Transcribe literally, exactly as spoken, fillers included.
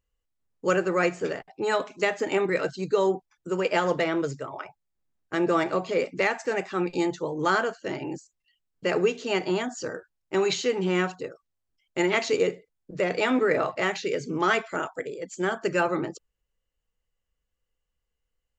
What are the rights of that? You know, that's an embryo. If you go the way Alabama's going, I'm going, okay, that's going to come into a lot of things that we can't answer, and we shouldn't have to. And actually, it that embryo actually is my property. It's not the government's.